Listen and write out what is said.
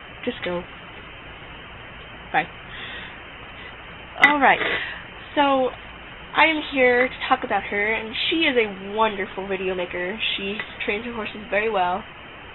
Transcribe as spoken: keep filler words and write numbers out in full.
Just go. Bye. Alright, so I am here to talk about her, and she is a wonderful video maker. She trains her horses very well.